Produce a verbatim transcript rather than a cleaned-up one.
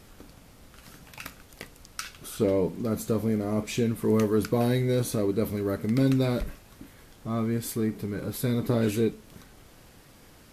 So that's definitely an option for whoever is buying this. I would definitely recommend that, obviously, to sanitize it.